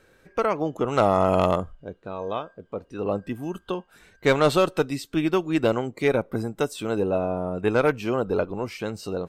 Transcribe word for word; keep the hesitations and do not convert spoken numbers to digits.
Però comunque non ha, eccola là, è partito l'antifurto, che è una sorta di spirito guida nonché rappresentazione della, della ragione e della conoscenza della